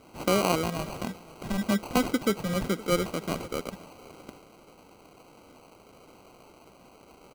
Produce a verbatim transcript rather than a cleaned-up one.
خب الان هستم تنها کارتی که تونست داره ستم دادم